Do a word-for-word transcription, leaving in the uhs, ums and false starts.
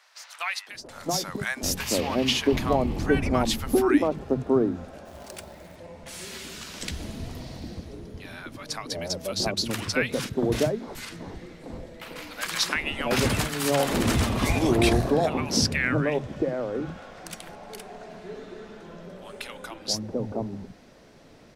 Nice pistol. Nice so pistol. ends this so one ends should this come one pretty should much come for free. Pretty much for free. Yeah, Vitality yeah, Mitten first steps towards eight. towards eight. And they're just hanging on. They're just hanging on. Oh, Ooh, a little scary. A little scary. One kill comes. One kill comes.